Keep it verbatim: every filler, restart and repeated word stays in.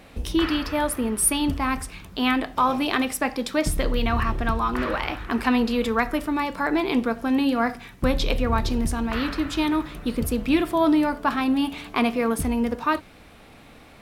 Key details, the insane facts, and all of the unexpected twists that we know happen along the way. I'm coming to you directly from my apartment in Brooklyn, New York, which, if you're watching this on my YouTube channel, you can see beautiful New York behind me, and if you're listening to the podcast,